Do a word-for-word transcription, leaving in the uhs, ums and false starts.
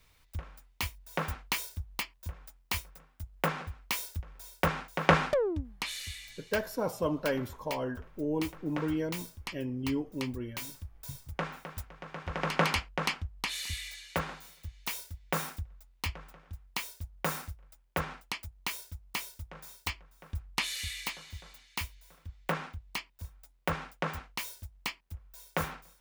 The texts are sometimes called Old Umbrian and New Umbrian.